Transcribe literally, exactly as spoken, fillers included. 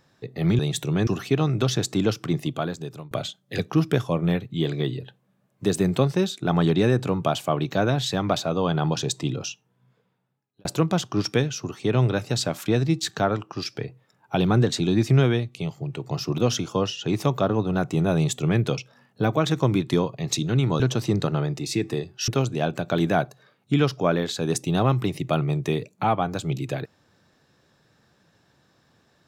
En mil de instrumentos surgieron dos estilos principales de trompas, el Kruspe-Horner y el Geyer. Desde entonces, la mayoría de trompas fabricadas se han basado en ambos estilos. Las trompas Kruspe surgieron gracias a Friedrich Karl Kruspe, alemán del siglo diecinueve, quien junto con sus dos hijos se hizo cargo de una tienda de instrumentos, la cual se convirtió en sinónimo de mil ochocientos noventa y siete instrumentos de alta calidad y los cuales se destinaban principalmente a bandas militares.